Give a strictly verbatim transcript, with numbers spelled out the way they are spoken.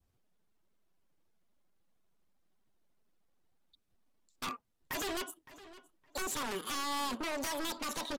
İnşallah. Ee, bu gezmek başka